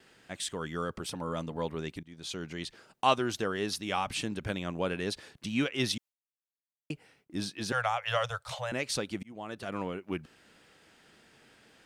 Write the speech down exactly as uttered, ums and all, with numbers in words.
Mexico or Europe or somewhere around the world where they can do the surgeries. Others, there is the option depending on what it is. Do you is is is there an are there clinics like if you wanted to? I don't know what it would.